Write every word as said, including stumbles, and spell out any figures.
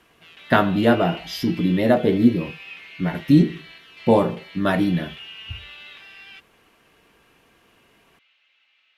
Cambiaba su primer apellido, Martí, por Marina.